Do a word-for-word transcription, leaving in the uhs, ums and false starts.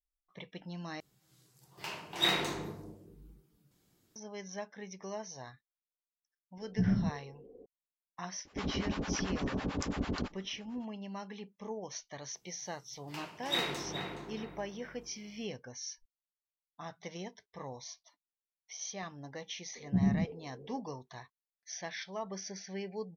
приподнимает, закрыть глаза. Выдыхаю. Осточертело. Почему мы не могли просто расписаться у нотариуса или поехать в Вегас? Ответ прост. Вся многочисленная родня Дугалта сошла бы со своего